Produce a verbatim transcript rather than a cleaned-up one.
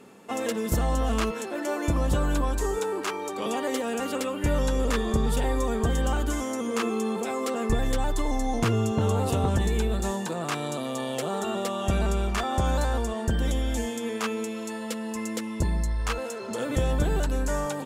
爱路上，人家你我想你我图，刚刚的夜来小朋友，谁会为你拉土，快我来为你拉土，我叫你们空格，我皇帝，没别没别的。